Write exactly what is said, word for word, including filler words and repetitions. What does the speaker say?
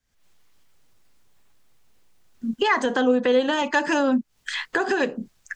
พี่อาจจะตะลุยไปเรื่อยๆก็คือก็คือ